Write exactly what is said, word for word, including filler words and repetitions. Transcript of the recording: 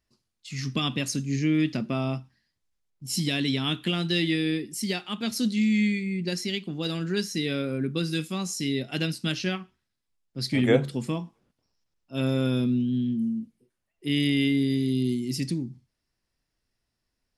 Tu joues pas un perso du jeu, t'as pas. S'il y a, il y a un clin d'œil. euh, S'il y a un perso du... de la série qu'on voit dans le jeu, c'est euh, le boss de fin, c'est Adam Smasher, parce qu'il est beaucoup Ok. trop fort. Euh, Et, et c'est tout.